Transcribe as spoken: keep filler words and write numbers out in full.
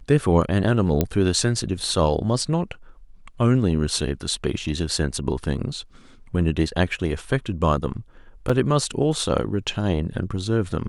Therefore, an animal through the sensitive soul must not only receive the species of sensible things when it is actually affected by them, but it must also retain and preserve them.